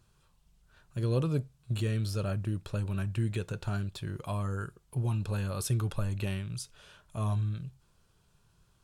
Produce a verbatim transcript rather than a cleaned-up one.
like a lot of the games that I do play when I do get the time to are one player or single player games. Um,